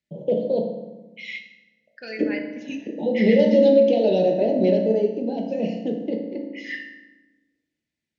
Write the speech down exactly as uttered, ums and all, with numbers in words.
कोई बात नहीं। वो मेरा जन्म में क्या लगा रहता है, मेरा तेरा एक ही बात है।